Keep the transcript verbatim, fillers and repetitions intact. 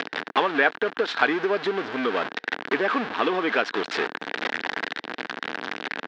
আমার ল্যাপটপটা সারিয়ে দেওয়ার জন্য ধন্যবাদ। এটা এখন ভালোভাবে কাজ করছে।